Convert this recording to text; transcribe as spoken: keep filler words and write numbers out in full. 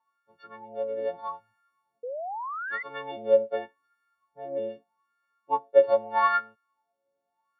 ไปทำงาน